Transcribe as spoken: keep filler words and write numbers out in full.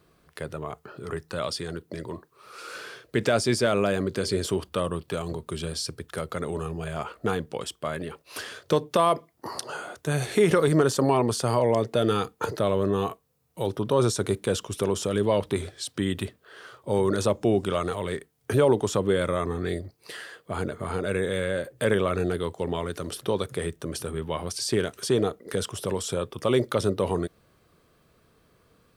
mikä tämä yrittäjäasia nyt niin kuin pitää sisällä ja miten siihen suhtaudut ja onko kyseessä pitkäaikainen unelma ja näin poispäin. Ja, totta, hiihdon ihmeellisessä maailmassa ollaan tänä talvena oltu toisessakin keskustelussa, eli Vauhti Speedi Oyn Esa Puukilainen oli joulukuussa vieraana, niin vähän, vähän eri, erilainen näkökulma oli tämmöistä tuotekehittämistä hyvin vahvasti siinä, siinä keskustelussa ja tota, linkkaan sen tuohon. Niin